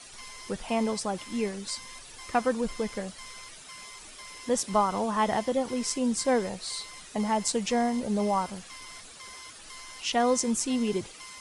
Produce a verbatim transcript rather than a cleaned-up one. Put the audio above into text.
with handles like ears, covered with wicker. This bottle had evidently seen service, and had sojourned in the water. Shells and seaweed